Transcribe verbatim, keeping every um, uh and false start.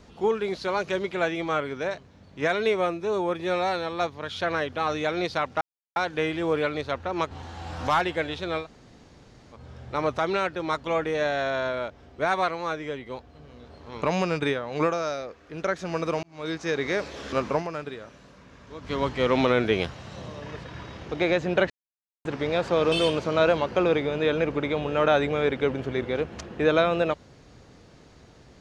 Cool drinks எல்லாம் chemical அதிகமாக இருக்குது. இளநீ வந்து ஒரிஜினலாக நல்லா ஃப்ரெஷ்ஷான ஐட்டம். அது இளநீ சாப்பிட்டா டெய்லி ஒரு இளநீ சாப்பிட்டா மக் பாடி கண்டிஷன் நல்லா, நம்ம தமிழ்நாட்டு மக்களுடைய வியாபாரமும் அதிகரிக்கும். ரொம்ப நன்றியா, உங்களோட இன்ட்ராக்ஷன் பண்ணது ரொம்ப மகிழ்ச்சியாக இருக்குது. ரொம்ப நன்றியா. ஓகே ஓகே ரொம்ப நன்றிங்க. ஓகே கேஸ், இன்ட்ராக்ஷன் இருப்பீங்க. ஸோ அவர் வந்து ஒன்று சொன்னார், மக்கள் வரைக்கும் வந்து இளநீர் குடிக்க முன்னோட அதிகமாகவே இருக்குது அப்படின்னு சொல்லியிருக்காரு. இதெல்லாம் வந்து நம்ம